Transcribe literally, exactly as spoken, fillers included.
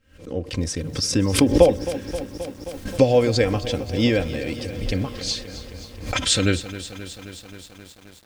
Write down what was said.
Och ni ser det på Simon Fotboll. Vad har vi att säga om matchen? Det är ju en vilken, vilken match. Absolut.